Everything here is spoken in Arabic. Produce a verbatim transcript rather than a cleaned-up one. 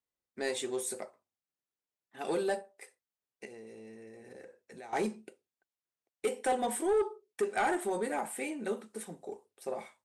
ماشي بص بقى. هقول لك آه... لعيب. انت المفروض تبقى عارف هو بيلعب فين لو انت بتفهم كورة بصراحة.